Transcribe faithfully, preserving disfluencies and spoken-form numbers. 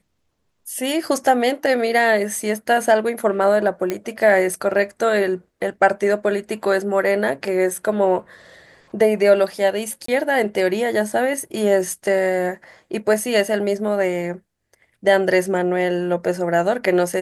Sí, justamente, mira, eh, si estás algo informado de la política, es correcto, el, el partido político es Morena, que es como de ideología de izquierda, en teoría, ya sabes, y este, y pues sí, es el mismo de, de Andrés Manuel López Obrador, que no sé